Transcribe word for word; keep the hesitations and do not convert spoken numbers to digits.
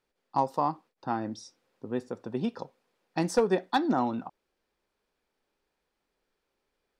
alpha times the width of the vehicle. And so the unknown